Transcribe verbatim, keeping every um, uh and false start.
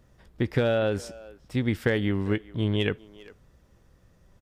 because to be fair, you re you need a